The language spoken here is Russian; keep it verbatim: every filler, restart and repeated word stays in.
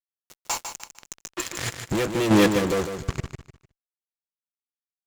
Нет, мне некогда.